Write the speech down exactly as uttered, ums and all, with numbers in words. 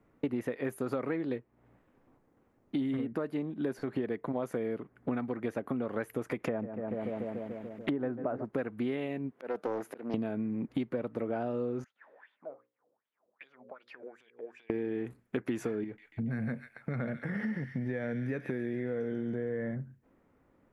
y dice, esto es horrible. Y Toallín les sugiere cómo hacer una hamburguesa con los restos que quedan. Y les va súper bien, pero todos terminan hiper drogados. Es un parche ese episodio. ya, ya te digo, el de...